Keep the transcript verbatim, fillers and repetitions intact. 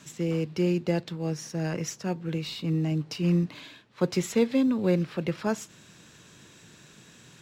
The day that was uh, established in nineteen forty-seven, when for the first